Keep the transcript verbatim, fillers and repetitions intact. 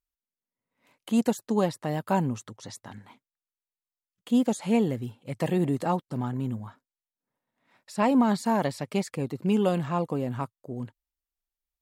Kiitos tuesta ja kannustuksestanne. Kiitos Hellevi, että ryhdyit auttamaan minua. Saimaan saaressa keskeytyt milloin halkojen hakkuun